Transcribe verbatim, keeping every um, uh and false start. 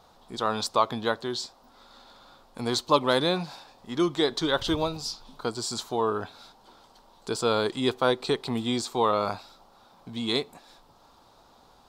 These are in stock injectors, and they just plug right in. You do get two extra ones because this is for this uh, E F I kit can be used for a V eight.